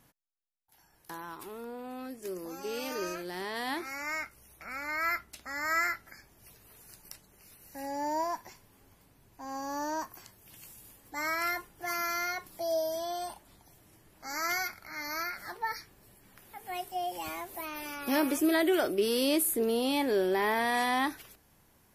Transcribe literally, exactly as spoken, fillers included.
A'udzu billah. Ya, bismillah dulu. Bismillah.